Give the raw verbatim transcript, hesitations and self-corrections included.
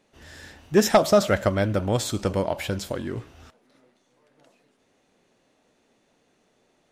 This helps us recommend the most suitable options for you.